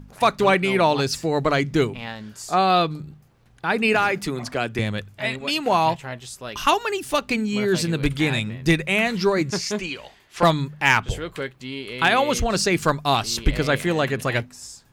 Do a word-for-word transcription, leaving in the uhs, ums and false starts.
fuck do I need all this for, but I do. And um, I need iTunes, goddammit. And, and meanwhile, try just like, how many fucking years in the beginning did Android steal from Apple? Just real quick, D A I almost want to say from us, because I feel like it's like a